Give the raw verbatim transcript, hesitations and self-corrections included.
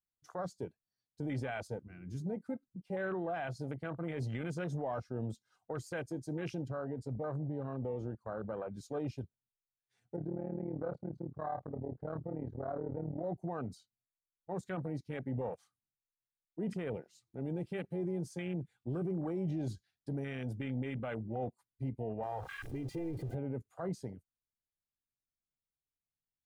trusted to these asset managers, and they couldn't care less if a company has unisex washrooms or sets its emission targets above and beyond those required by legislation. They're demanding investments in profitable companies rather than woke ones. Most companies can't be both. Retailers, I mean, they can't pay the insane living wages demands being made by woke people while maintaining competitive pricing.